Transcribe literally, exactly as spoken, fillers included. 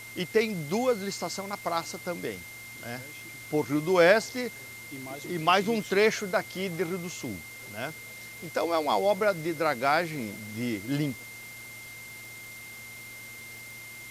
E tem duas licitações na praça também, né? Por Rio do Oeste e mais um, e mais um trecho daqui de Rio do Sul, né? Então é uma obra de dragagem, de limpeza.